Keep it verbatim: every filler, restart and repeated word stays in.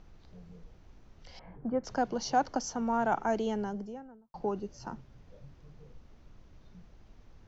Детская площадка Самара Арена, где она находится?